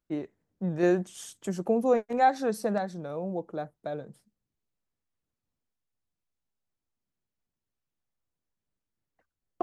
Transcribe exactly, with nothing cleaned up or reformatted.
你的就是工作应该是现在是能 work-life balance。